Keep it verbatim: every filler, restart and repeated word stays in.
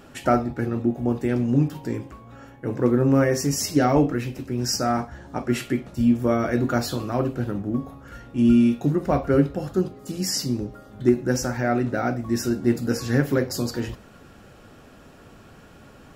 o estado de Pernambuco mantém há muito tempo. É um programa essencial para a gente pensar a perspectiva educacional de Pernambuco e cumpre um papel importantíssimo dentro dessa realidade, dentro dessas reflexões que a gente